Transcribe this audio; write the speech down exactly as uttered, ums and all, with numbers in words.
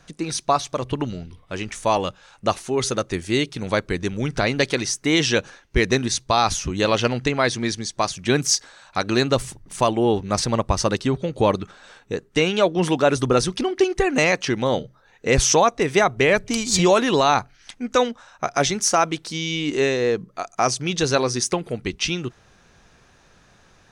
que tem espaço para todo mundo. A gente fala da força da T V, que não vai perder muito, ainda que ela esteja perdendo espaço e ela já não tem mais o mesmo espaço de antes. A Glenda f- falou na semana passada aqui, eu concordo. É, tem alguns lugares do Brasil que não tem internet, irmão. É só a T V aberta e, e olhe lá. Então, a, a gente sabe que é, as mídias elas estão competindo.